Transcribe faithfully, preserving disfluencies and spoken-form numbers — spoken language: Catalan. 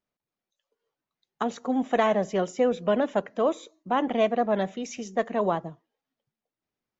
Els confrares i els seus benefactors van rebre beneficis de creuada.